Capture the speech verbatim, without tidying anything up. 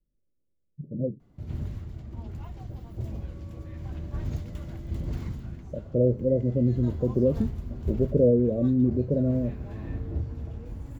はい。طب خلاص، ايه رايك مثلا ننزل نصطاد دلوقتي؟ وبكره يا عم، بكره انا